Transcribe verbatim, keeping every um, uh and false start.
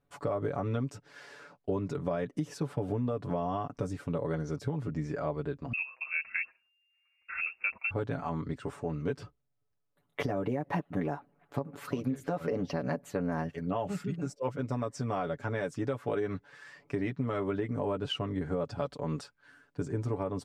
Aufgabe annimmt. Und weil ich so verwundert war, dass ich von der Organisation, für die sie arbeitet, noch heute am Mikrofon mit Claudia Peppmüller vom Friedensdorf okay, International. Genau, Friedensdorf International. Da kann ja jetzt jeder vor den Geräten mal überlegen, ob er das schon gehört hat. Und das Intro hat uns